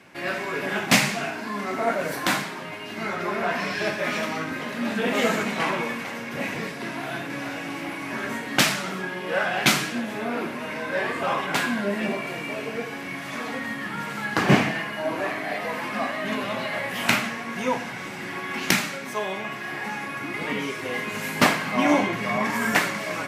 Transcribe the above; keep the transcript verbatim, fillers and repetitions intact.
นิ้วสองสี่นิ้ว